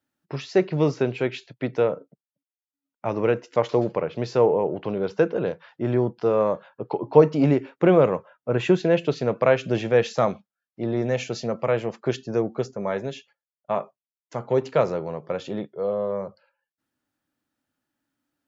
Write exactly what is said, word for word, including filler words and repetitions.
почти всеки възрастен човек ще те пита: а добре, ти това що го правиш? Мисъл, от университета ли е? Или от а, кой ти? Или, примерно, решил си нещо да си направиш да живееш сам, или нещо да си направиш вкъщи да го къстъмайзнеш, а това кой ти каза да го направиш? Или а,